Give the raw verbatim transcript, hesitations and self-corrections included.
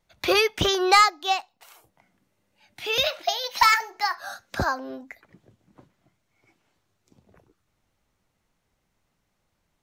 Poopy nuggets. Poopy kanga pong.